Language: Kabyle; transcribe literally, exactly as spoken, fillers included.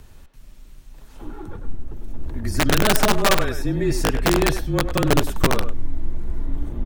Gezmen-as aḍar-is imi yesserka-as-d waṭṭan n usekkeṛ.